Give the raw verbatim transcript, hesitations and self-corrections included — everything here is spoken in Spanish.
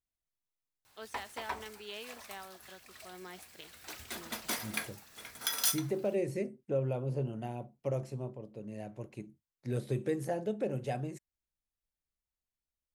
O sea, sea un M B A o sea otro tipo de maestría. No sé. Listo. Si te parece, lo hablamos en una próxima oportunidad porque lo estoy pensando, pero ya me